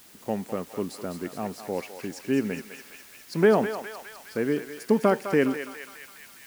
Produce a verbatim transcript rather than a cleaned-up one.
kom för en fullständig ansvarsfriskrivning. Som det är om, säger vi stort tack till